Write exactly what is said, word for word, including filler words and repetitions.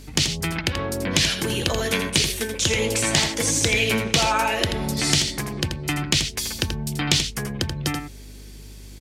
We ordered different drinks at the same bars.